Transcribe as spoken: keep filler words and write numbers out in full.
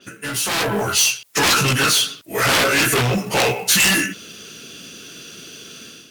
in Star Wars. George Lucas will have a film called T